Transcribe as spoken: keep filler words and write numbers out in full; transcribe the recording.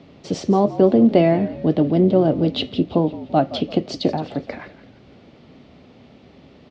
It's a small building there with a window at which people bought tickets to Africa.